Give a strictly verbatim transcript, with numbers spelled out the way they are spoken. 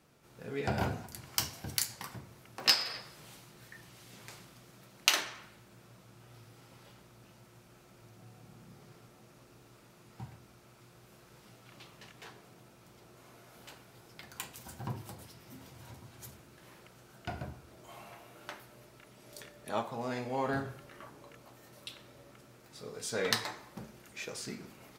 There we are. Alkaline water, so they say. We shall see.